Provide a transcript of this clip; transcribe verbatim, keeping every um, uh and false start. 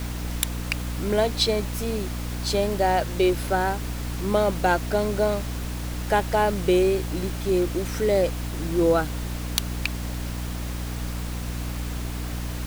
Mlacien ti tienga befa ma bakangan kaka be like ufle yoa.